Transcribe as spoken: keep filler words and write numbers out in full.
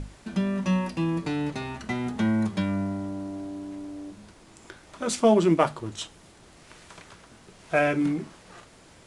That's forwards and backwards. Um,